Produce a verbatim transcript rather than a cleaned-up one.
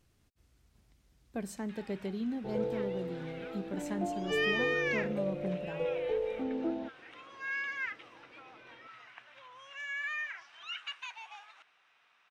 Per Santa Caterina venta la gallina i per Sant Sebastià torna-la a comprar.